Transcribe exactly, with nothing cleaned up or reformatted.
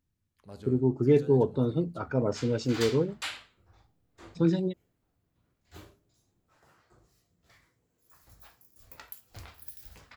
맞아요. 그리고 그게 또 자제하는지 어떤 선, 모르겠죠. 아까 말씀하신 대로 선생님